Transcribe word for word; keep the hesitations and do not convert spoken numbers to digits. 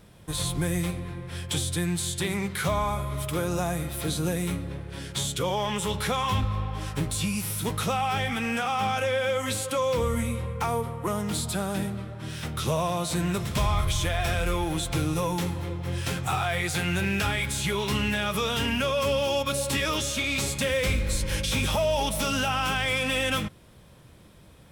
It's made, just instinct carved where life is laid. Storms will come and teeth will climb, and not every story outruns time. Claws in the bark, shadows below, eyes in the night you'll never know. But still she stays, she holds the line in a